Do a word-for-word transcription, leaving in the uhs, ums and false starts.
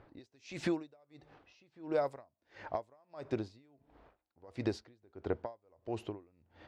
este și fiul lui David și fiul lui Avram. Avram mai târziu va fi descris de către Pavel, apostolul, în